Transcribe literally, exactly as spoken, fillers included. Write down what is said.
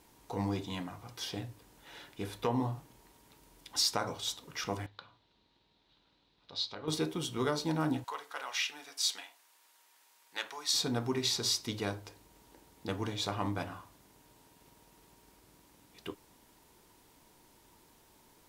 komu jedině má patřit, je v tom starost o člověka. Ta starost je tu zdůrazněna několika dalšími věcmi. Neboj se, nebudeš se stydět, nebudeš zahambená. Je tu